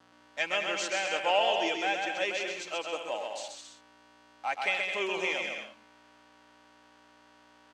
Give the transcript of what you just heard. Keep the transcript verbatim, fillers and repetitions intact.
and understand of all the imaginations of the thoughts. I can't fool him.